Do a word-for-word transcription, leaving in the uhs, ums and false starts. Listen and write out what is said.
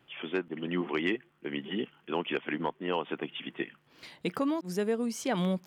qui faisait des menus ouvriers le midi, et donc il a fallu maintenir cette activité. Et comment vous avez réussi à monter